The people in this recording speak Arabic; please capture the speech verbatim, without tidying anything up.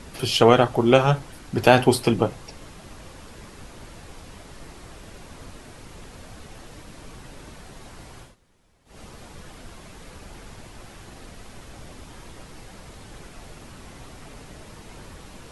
في الشوارع كلها بتاعت وسط البلد.